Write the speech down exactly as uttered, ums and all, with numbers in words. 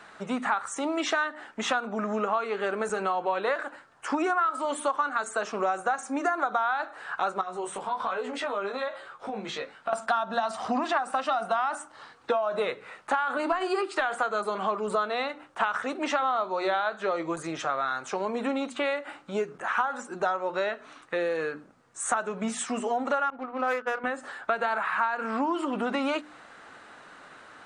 دی تقسیم میشن میشن گلبولهای قرمز نابالغ، توی مغز استخوان هستشون رو از دست میدن و بعد از مغز استخوان خارج میشه، وارد خون میشه. پس قبل از خروج هستش رو از دست داده. تقریبا یک درصد از آنها روزانه تخریب میشوند و باید جایگزین شوند. شما میدونید که هر در واقع صد و بیست روز عمر دارن گلبولهای قرمز و در هر روز حدود یک